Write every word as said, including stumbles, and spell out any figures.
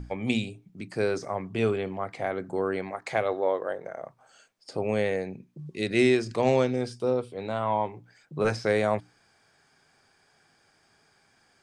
on me because I'm building my category and my catalog right now. So when it is going and stuff, and now I'm, let's say I'm